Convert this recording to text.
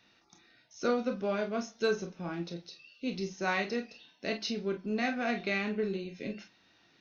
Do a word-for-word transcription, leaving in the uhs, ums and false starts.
So the boy was disappointed. He decided that he would never again believe in